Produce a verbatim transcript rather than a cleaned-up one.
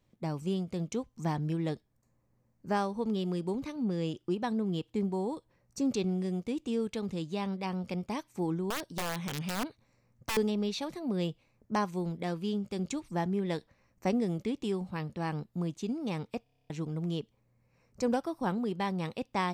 Đào Viên, Tân Trúc và Miêu Lực. Vào hôm ngày mười bốn tháng mười, Ủy ban Nông nghiệp tuyên bố chương trình ngừng tưới tiêu trong thời gian đang canh tác vụ lúa do hạn hán. Từ ngày mười sáu tháng mười, ba vùng Đào Viên, Tân Trúc và Miêu Lực phải ngừng tưới tiêu hoàn toàn mười chín nghìn hectare ruộng nông nghiệp. Trong đó có khoảng mười ba nghìn hectare